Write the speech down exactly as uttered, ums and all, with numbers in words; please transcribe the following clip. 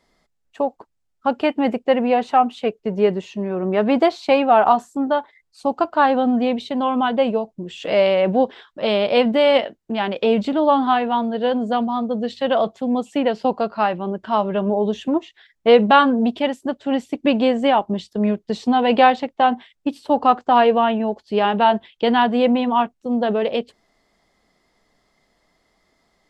Çok hak etmedikleri bir yaşam şekli diye düşünüyorum. Ya bir de şey var, aslında sokak hayvanı diye bir şey normalde yokmuş. Ee, bu e, evde yani evcil olan hayvanların zamanda dışarı atılmasıyla sokak hayvanı kavramı oluşmuş. Ee, ben bir keresinde turistik bir gezi yapmıştım yurt dışına ve gerçekten hiç sokakta hayvan yoktu. Yani ben genelde yemeğim arttığında böyle et